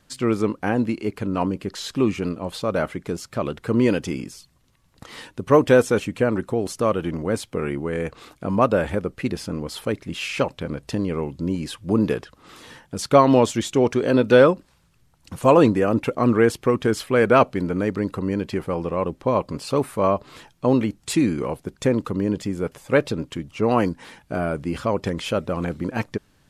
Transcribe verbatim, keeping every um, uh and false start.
tourism and the economic exclusion of South Africa's coloured communities. The protests, as you can recall, started in Westbury, where a mother, Heather Peterson, was fatally shot and a ten-year-old niece wounded. As calm was restored to Ennerdale, following the un- unrest, protests flared up in the neighbouring community of Eldorado Park, and so far, only two of the ten communities that threatened to join uh, the Gauteng shutdown have been active.